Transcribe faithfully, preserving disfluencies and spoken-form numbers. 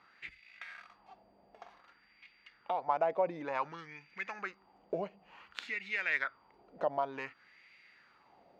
ออกมาได้ก็ดีแล้วมึงไม่ต้องไปโอ๊ยเครียดที่อะไรกับกับมันเลย